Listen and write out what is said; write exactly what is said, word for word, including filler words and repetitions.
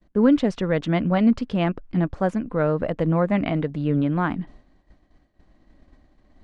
The Winchester Regiment went into camp in a pleasant grove at the northern end of the Union line.